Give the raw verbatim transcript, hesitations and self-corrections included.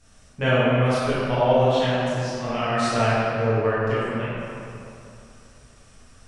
No, we must put all the chances on our side and go to work differently.